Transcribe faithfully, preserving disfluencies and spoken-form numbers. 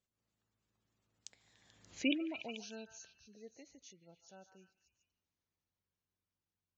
Фильм «Лжец» две тысячи двадцатый.